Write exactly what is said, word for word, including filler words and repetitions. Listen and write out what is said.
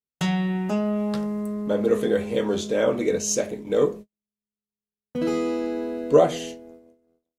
My middle finger hammers down to get a second note. Brush,